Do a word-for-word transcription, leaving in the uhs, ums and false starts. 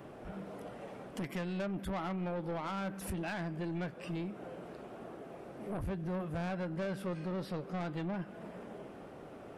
تكلمت عن موضوعات في العهد المكي، وفي هذا الدرس والدروس القادمة